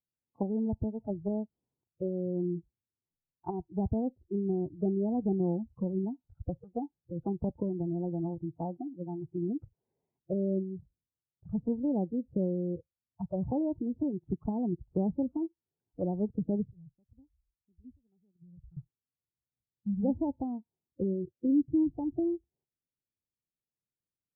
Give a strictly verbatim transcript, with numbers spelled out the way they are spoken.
קוראים לפרק הזה, זה הפרק עם דניאלה גנור, קוראים לה, תחפש את זה, פרסום פופקורן דניאלה גנור, תמצא את זה, וגם נשים לינק. חשוב לי להגיד שאתה יכול להיות מישהו עם תשוקה למקצוע שלך, ולעבוד קשה בשביל לעשות בו, ובלי שזה מה שיגדיר אותך. זה שאתה into something,